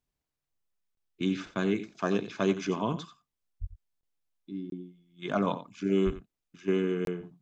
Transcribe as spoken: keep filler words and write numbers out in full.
Et il fallait, fallait, il fallait que je rentre. Et, et alors, je, je,